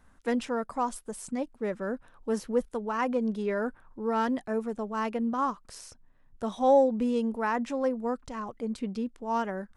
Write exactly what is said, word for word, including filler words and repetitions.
venture across the Snake River was with the wagon gear run over the wagon box, the whole being gradually worked out into deep water